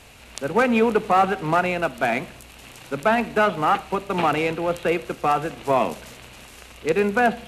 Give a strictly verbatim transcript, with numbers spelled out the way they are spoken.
that when you deposit money in a bank, the bank does not put the money into a safe deposit vault. It invests